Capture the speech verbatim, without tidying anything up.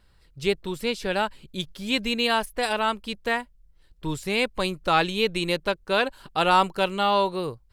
जे तुसें छड़ा इक्कियें दिनें आस्तै अराम कीता ऐ, तुसें पंजतालियें दिनें तक्कर अराम करना होग।